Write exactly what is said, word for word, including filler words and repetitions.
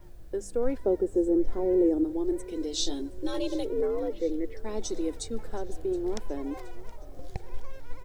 The story focuses entirely on the woman's condition, not even acknowledging the tragedy of two cubs being orphaned.